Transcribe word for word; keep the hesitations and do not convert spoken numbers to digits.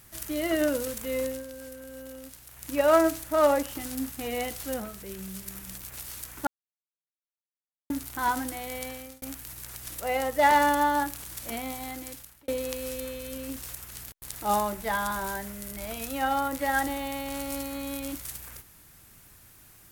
do do, your portion it will be. Harmony without any peace. Oh Johnny, oh Johnny,